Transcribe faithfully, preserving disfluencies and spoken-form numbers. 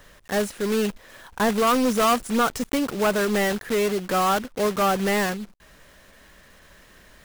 As for me, I have long resolved not to think whether man created God or God man.